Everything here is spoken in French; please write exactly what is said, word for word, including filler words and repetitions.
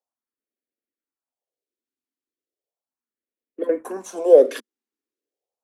Mais elle continue à crier.